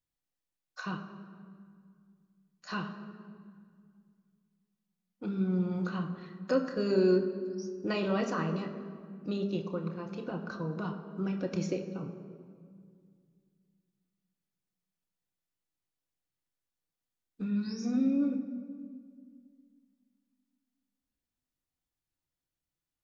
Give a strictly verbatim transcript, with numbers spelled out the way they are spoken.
ค่ะค่ะ อืมค่ะก็คือในร้อยสายเนี่ยมีกี่คนคะที่แบบเขาแบบไม่ปฏิเสธเราอืม